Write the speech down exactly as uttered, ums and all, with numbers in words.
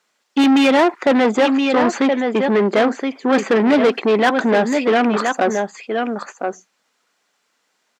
Imir-a, tamaziɣt tunṣibt deg tmendawt yettwasren ad akken ilaq neɣs kra n lexṣaṣ.